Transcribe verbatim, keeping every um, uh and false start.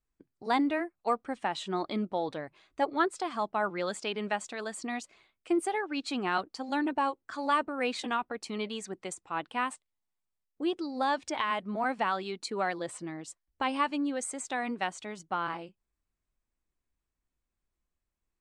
lender, or professional in Boulder that wants to help our real estate investor listeners, consider reaching out to learn about collaboration opportunities with this podcast. We'd love to add more value to our listeners by having you assist our investors by